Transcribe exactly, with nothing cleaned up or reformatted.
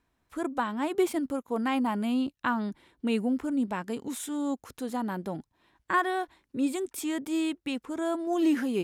फोर बाङाइ बेसेनफोरखौ नायनानै, आं मैगंफोरनि बागै उसु खुथु जाना दं आरो मिजिं थियो दि बेफोरो मुलि होयै।